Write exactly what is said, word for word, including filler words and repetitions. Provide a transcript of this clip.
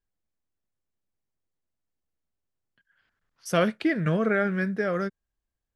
¿Sabes qué? No, realmente ahora.